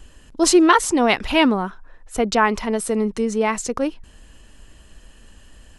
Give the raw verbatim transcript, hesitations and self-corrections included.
Well, she must know Aunt Pamela, said John Tennyson enthusiastically.